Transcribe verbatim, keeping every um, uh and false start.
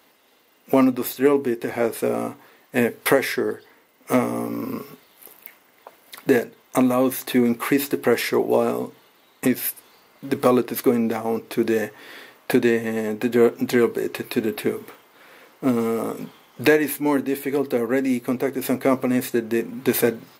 one of those drill bit that has a, a pressure um, that allows to increase the pressure while it's, the pellet is going down to the to the, the drill bit, to the tube. Uh, that is more difficult. I already contacted some companies that they, they said